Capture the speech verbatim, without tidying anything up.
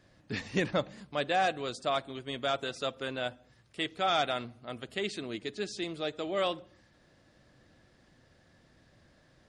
You know, my dad was talking with me about this up in uh, Cape Cod on, on vacation week. It just seems like the world